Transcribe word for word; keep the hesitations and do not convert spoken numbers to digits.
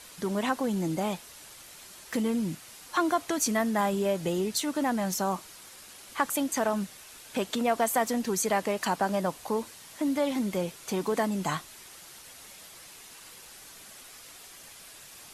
농을 하고 있는데 그는 환갑도 지난 나이에 매일 출근하면서 학생처럼 백기녀가 싸준 도시락을 가방에 넣고 흔들흔들 들고 다닌다.